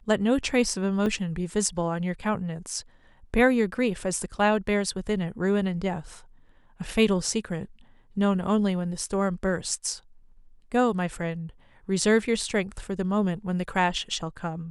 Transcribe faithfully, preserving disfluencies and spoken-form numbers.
Let no trace of emotion be visible on your countenance. Bear your grief as the cloud bears within it ruin and death, a fatal secret, known only when the storm bursts. Go, my friend, reserve your strength for the moment when the crash shall come.